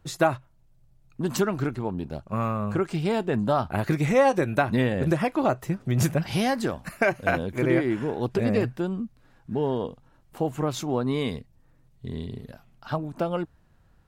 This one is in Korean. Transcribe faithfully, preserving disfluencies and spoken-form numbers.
것이다. 저는 그렇게 봅니다. 어. 그렇게 해야 된다. 아, 그렇게 해야 된다. 예. 근데 할 것 같아요, 민주당? 해야죠. 예, 그리고 어떻게 네. 됐든 뭐 사 플러스 일이 이 한국당을